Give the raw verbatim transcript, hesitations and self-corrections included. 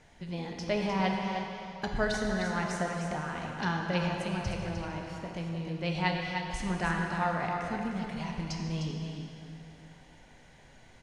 event. They had a person in their life suddenly die. Um, they had someone take their life that they knew. They had, had someone die in a car wreck. Something that could happen to me.